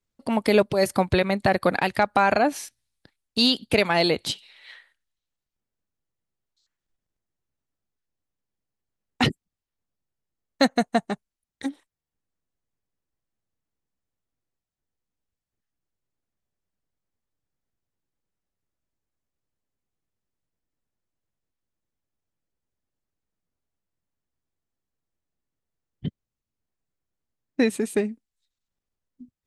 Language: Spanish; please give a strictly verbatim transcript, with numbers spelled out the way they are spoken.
como que lo puedes complementar con alcaparras y crema de leche. Sí, sí, sí.